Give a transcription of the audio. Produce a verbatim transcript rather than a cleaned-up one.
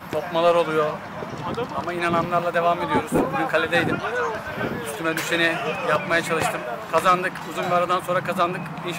Lokmalar oluyor. Ama inananlarla devam ediyoruz. Bugün kaledeydim. Üstüme düşeni yapmaya çalıştım. Kazandık. Uzun bir aradan sonra kazandık. İnşallah